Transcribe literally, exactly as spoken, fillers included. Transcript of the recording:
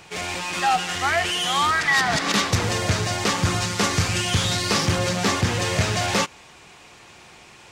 The first normality.